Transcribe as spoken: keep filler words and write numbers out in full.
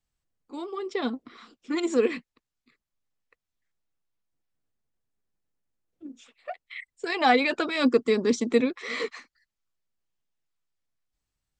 拷問じゃん。何それ。そういうのありがた迷惑って言うんだ知ってる？